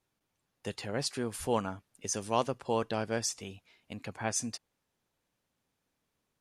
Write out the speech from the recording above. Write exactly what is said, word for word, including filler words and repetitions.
The terrestrial fauna is of rather poor diversity in comparison to